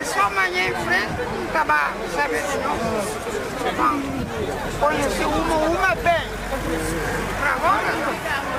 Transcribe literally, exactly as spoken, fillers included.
Só amanhã em frente, não estava sabendo de novo. Conheci uma, uma bem. Para agora não.